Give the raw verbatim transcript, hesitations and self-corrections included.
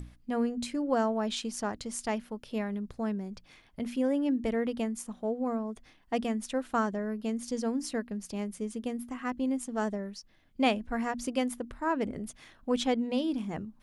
knowing too well why she sought to stifle care and employment, and feeling embittered against the whole world, against her father, against his own circumstances, against the happiness of others, nay, perhaps against the providence which had made him